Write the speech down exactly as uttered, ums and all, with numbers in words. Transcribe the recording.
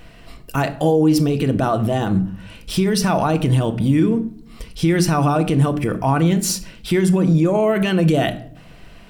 I always make it about them. Here's how I can help you. Here's how I can help your audience. Here's what you're going to get.